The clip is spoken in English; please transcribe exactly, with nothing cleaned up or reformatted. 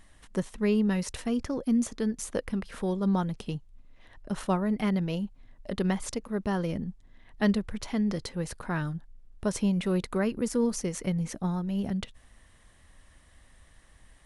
The three most fatal incidents that can befall a monarchy: a foreign enemy, a domestic rebellion, and a pretender to his crown. But he enjoyed great resources in his army and